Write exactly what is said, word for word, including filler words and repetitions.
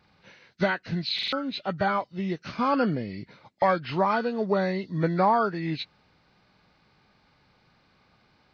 that concerns about the economy are driving away minorities